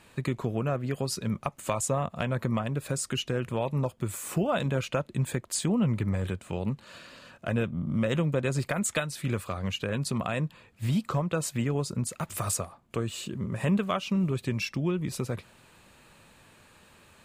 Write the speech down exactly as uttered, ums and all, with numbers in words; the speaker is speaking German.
Coronavirus im Abwasser einer Gemeinde festgestellt worden, noch bevor in der Stadt Infektionen gemeldet wurden. Eine Meldung, bei der sich ganz, ganz viele Fragen stellen. Zum einen, wie kommt das Virus ins Abwasser? Durch Händewaschen, durch den Stuhl? Wie ist das erklärt?